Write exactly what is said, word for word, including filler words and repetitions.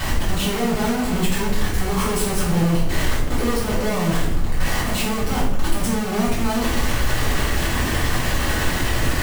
And she went down to the street and looked for a sort of baby. But it was not there. And she looked up until the white light